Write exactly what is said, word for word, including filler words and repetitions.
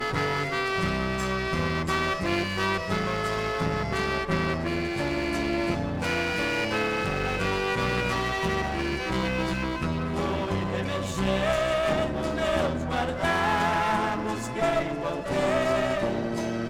Meus guardados que encontrei